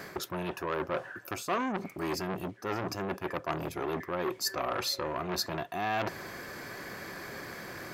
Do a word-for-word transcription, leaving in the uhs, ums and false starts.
explanatory, but for some reason it doesn't tend to pick up on these really bright stars, so I'm just going to add